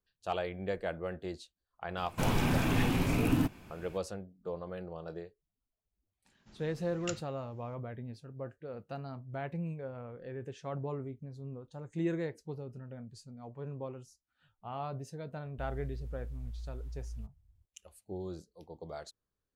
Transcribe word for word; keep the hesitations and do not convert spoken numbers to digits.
చాలా ఇండియాకి అడ్వాంటేజ్. ఆయన హండ్రెడ్ పర్సెంట్ టోర్నమెంట్ మనదే. శ్రేయస్ అయ్యర్ కూడా చాలా బాగా బ్యాటింగ్ చేస్తాడు, బట్ తన బ్యాటింగ్ ఏదైతే షార్ట్ బాల్ వీక్నెస్ ఉందో చాలా క్లియర్గా ఎక్స్పోజ్ అవుతున్నట్టు అనిపిస్తుంది. అపోజిషన్ బౌలర్స్ ఆ దిశగా తనని టార్గెట్ చేసే ప్రయత్నం చాలా చేస్తున్నాం. అఫ్ కోర్స్ ఒక్కొక్క బ్యాట్స్